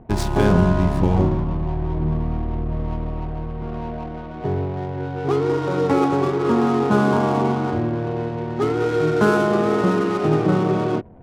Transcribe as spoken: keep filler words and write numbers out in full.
this film before.